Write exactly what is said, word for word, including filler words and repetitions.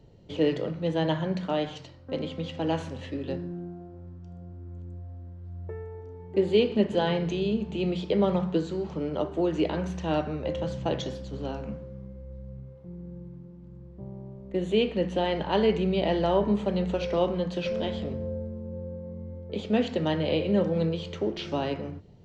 und mir seine Hand reicht, wenn ich mich verlassen fühle. Gesegnet seien die, die mich immer noch besuchen, obwohl sie Angst haben, etwas Falsches zu sagen. Gesegnet seien alle, die mir erlauben, von dem Verstorbenen zu sprechen. Ich möchte meine Erinnerungen nicht totschweigen,